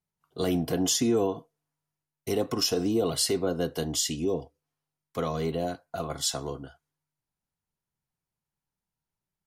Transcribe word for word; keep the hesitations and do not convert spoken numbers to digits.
La intenció era procedir a la seva detenció, però era a Barcelona.